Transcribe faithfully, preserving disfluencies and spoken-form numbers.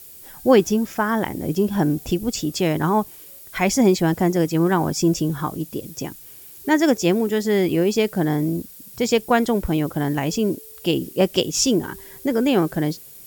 我已经发懒了，已经很提不起劲儿，然后还是很喜欢看这个节目，让我心情好一点这样。那这个节目就是有一些可能这些观众朋友可能来信给呃给信啊，那个内容可能